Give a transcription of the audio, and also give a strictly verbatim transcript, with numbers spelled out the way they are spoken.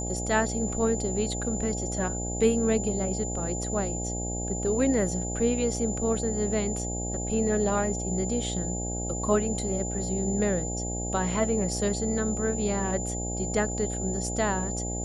the starting point of each competitor being regulated by its weight, but the winners of previous important events are penalized in addition, according to their presumed merit, by having a certain number of yards deducted from the start